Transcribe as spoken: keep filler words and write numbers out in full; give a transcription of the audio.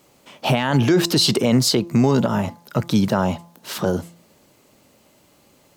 Herren løfte sit ansigt mod dig og give dig fred.